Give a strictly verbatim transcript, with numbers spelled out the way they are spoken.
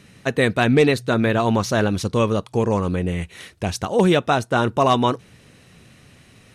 eteenpäin, menestyä meidän omassa elämässä. Toivotaan, että korona menee tästä ohi ja päästään palaamaan